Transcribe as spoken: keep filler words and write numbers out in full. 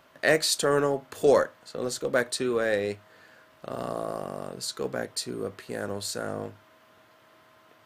external port. So let's go back to a uh, let's go back to a piano sound.